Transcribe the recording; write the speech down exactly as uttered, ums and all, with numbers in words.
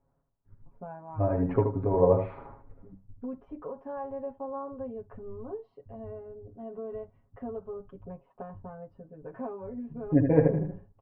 var. Ay çok güzel oralar. Butik otellere falan da yakınmış. Ee, hani böyle kalabalık gitmek istersen ve çadırda kalmak istersen